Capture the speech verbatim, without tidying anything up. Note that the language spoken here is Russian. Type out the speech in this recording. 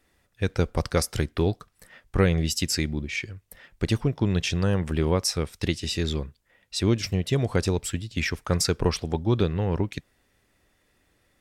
Это подкаст Trade Talk про инвестиции и будущее. Потихоньку начинаем вливаться в третий сезон. Сегодняшнюю тему хотел обсудить еще в конце прошлого года, но руки